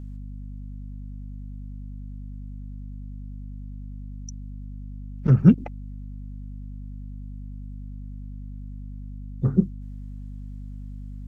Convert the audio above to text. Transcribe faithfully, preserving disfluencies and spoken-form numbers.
Mmh mh. Mmh mh.